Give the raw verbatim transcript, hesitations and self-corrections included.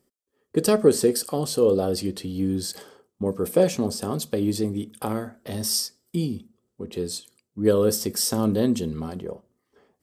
Guitar Pro six also allows you to use more professional sounds by using the R S E, which is Realistic Sound Engine module.